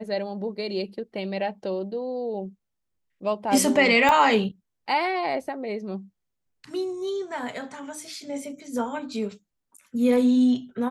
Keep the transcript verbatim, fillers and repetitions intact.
era uma hamburgueria que o tema era todo De voltado. super-herói? É, essa mesmo. Menina, eu tava assistindo esse episódio. E aí,